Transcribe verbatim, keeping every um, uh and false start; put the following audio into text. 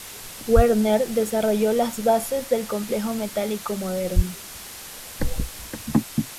Werner desarrolló las bases del complejo metálico moderno.